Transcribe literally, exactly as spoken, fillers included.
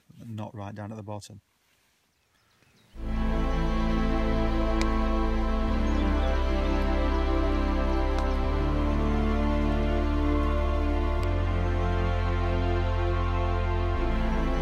not right down at the bottom.